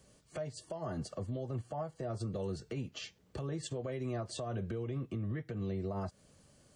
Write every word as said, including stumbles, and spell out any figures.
face fines of more than five thousand dollars each. Police were waiting outside a building in Ripponlea last